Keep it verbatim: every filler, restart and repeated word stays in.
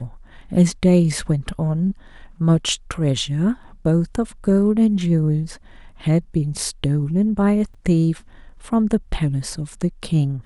As days went on, much treasure, both of gold and jewels, had been stolen by a thief from the palace of the king.